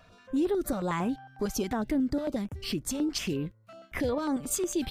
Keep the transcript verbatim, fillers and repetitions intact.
一路走来，我学到更多的是坚持，渴望细细